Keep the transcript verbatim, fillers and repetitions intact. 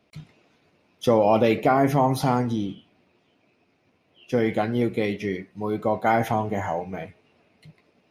做我哋街坊生意最緊要記住每個街坊嘅口味